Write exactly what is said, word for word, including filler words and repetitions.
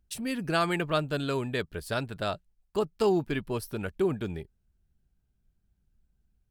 కాశ్మీర్ గ్రామీణ ప్రాంతంలో ఉండే ప్రశాంతత కొత్త ఊపిరి పోస్తున్నట్టు ఉంటుంది.